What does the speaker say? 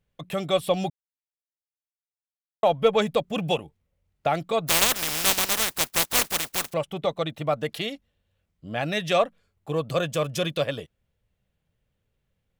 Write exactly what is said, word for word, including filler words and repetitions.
କର୍ତ୍ତୃପକ୍ଷଙ୍କ ସମ୍ମୁଖରେ ଅବ୍ୟବହିତ ପୂର୍ବରୁ ତାଙ୍କ ଦଳ ନିମ୍ନମାନର ଏକ ପ୍ରକଳ୍ପ ରିପୋର୍ଟ ପ୍ରସ୍ତୁତ କରିଥିବା ଦେଖି ମ୍ୟାନେଜର କ୍ରୋଧରେ ଜର୍ଜରିତ ହେଲେ।